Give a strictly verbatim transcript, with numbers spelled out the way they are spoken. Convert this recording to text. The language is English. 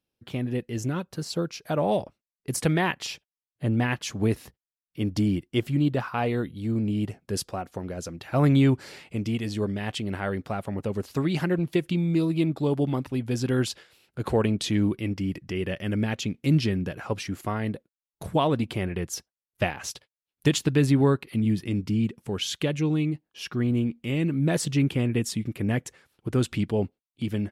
candidate is not to search at all. It's to match and match with Indeed. If you need to hire, you need this platform, guys. I'm telling you, Indeed is your matching and hiring platform with over three hundred fifty million global monthly visitors, according to Indeed data, and a matching engine that helps you find quality candidates fast. Ditch the busy work and use Indeed for scheduling, screening, and messaging candidates so you can connect with those people even